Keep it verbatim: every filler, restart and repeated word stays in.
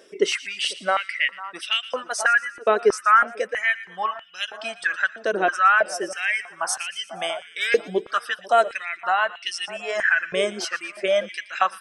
तशवीशनाक है। विफाकुल मसाजिद पाकिस्तान के तहत मुल्क भर की चौहत्तर हजार से जायद मसाजिद में एक मुत्तफ़िक़ा करारदाद के जरिए हरमैन शरीफैन के तहफ़्फ़ुज़